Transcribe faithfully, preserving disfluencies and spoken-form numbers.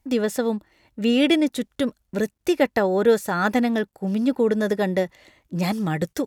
ദിവസവും വീടിന് ചുറ്റും വൃത്തികെട്ട ഓരോ സാധനങ്ങൾ കുമിഞ്ഞുകൂടുന്നത് കണ്ട് ഞാൻ മടുത്തു.